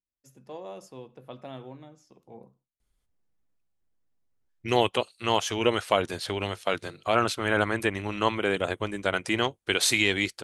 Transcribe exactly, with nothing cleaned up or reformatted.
¿Viste todas o te faltan algunas? O... No, to- no, seguro me falten, seguro me falten. Ahora no se me viene a la mente ningún nombre de las de Quentin Tarantino, pero sí he visto